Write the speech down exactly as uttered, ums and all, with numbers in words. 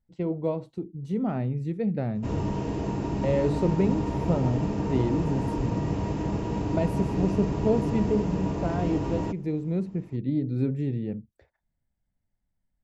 que eu gosto demais, de verdade. É, eu sou bem fã deles, assim. Mas se você fosse me perguntar e eu tivesse que dizer os meus preferidos, eu diria